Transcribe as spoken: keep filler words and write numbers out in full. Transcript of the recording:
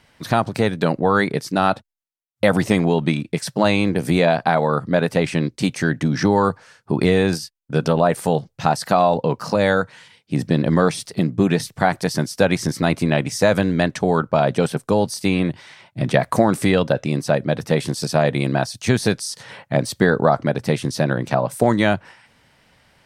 It's complicated. Don't worry. It's not. Everything will be explained via our meditation teacher du jour, who is the delightful Pascal Auclair. He's been immersed in Buddhist practice and study since nineteen ninety-seven, mentored by Joseph Goldstein and Jack Kornfield at the Insight Meditation Society in Massachusetts and Spirit Rock Meditation Center in California.